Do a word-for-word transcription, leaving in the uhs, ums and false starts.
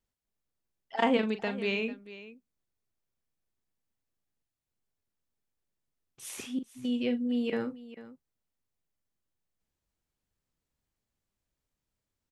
Ay, a mí también. Sí, Dios mío.